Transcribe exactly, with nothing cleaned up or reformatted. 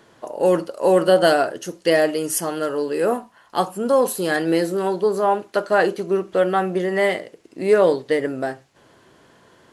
Orada, orada da çok değerli insanlar oluyor. Aklında olsun yani mezun olduğu zaman mutlaka İTÜ gruplarından birine üye ol derim ben.